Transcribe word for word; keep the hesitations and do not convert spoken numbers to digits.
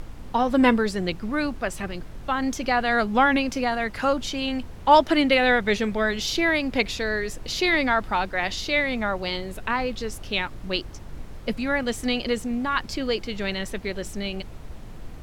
all the members in the group, us having fun together, learning together, coaching, all putting together a vision board, sharing pictures, sharing our progress, sharing our wins. I just can't wait. If you are listening, it is not too late to join us if you're listening